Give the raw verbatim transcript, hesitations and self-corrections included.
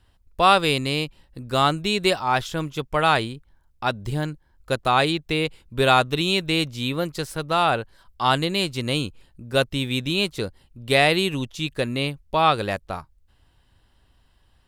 भावे ने गांधी दे आश्रम च पढ़ाई, अध्ययन, कताई ते बिरादरियें दे जीवन च सधार आह्‌नने जनेही गतिविधियें च गैह्‌री रुचि कन्नै भाग लैता।